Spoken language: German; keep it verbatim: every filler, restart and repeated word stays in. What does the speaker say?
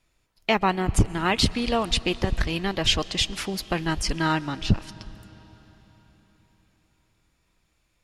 Er war Nationalspieler und später Trainer der schottischen Fußballnationalmannschaft.